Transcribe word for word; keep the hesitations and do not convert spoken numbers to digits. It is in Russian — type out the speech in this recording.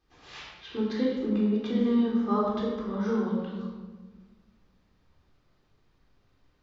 смотреть удивительные факты про животных